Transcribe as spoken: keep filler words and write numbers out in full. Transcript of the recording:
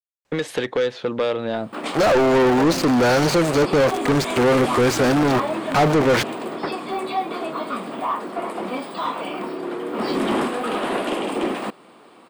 كيمستري كويس في البايرن يعني. لا ووصل انا شايف دلوقتي كيمستري برضه كويسه لانه حب برشلونه.